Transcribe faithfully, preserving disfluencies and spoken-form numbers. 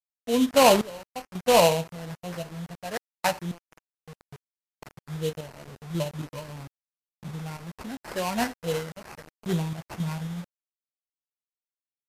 punto io appunto una cosa da notare quindi vedo l'obbligo della vaccinazione e di non vaccinarmi.